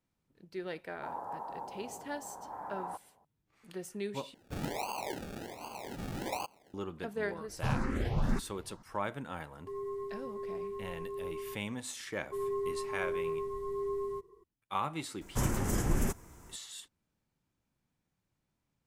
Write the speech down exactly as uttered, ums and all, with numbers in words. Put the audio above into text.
do like a, a, a taste test of this new well, sh- a little bit more of that. So it's a private island. Oh, okay. And a famous chef is having, obviously people